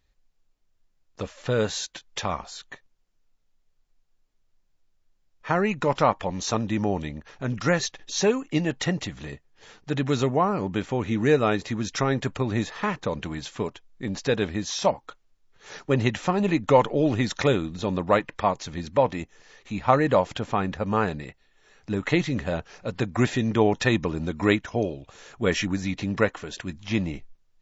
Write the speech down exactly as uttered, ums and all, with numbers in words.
The First Task. Harry got up on Sunday morning and dressed so inattentively that it was a while before he realized he was trying to pull his hat onto his foot instead of his sock. When he'd finally got all his clothes on the right parts of his body, he hurried off to find Hermione, locating her at the Gryffindor table in the Great Hall, where she was eating breakfast with Ginny.